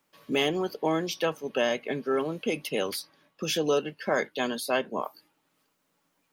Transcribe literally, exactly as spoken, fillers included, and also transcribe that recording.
Man with orange duffel bag and girl in pigtails push a loaded cart down a sidewalk.